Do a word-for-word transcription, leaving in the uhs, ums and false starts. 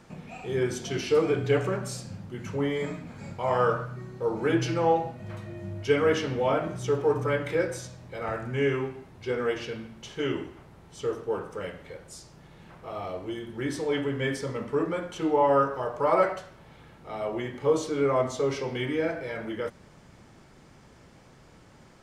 is to show the difference between our original Generation one surfboard frame kits and our new Generation two surfboard frame kits. Uh, we recently we made some improvement to our, our product. Uh, we posted it on social media and we got